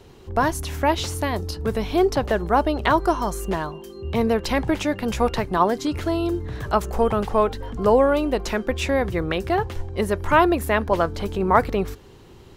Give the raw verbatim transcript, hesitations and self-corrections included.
Bust fresh scent with a hint of that rubbing alcohol smell. And their temperature control technology claim of quote-unquote lowering the temperature of your makeup is a prime example of taking marketing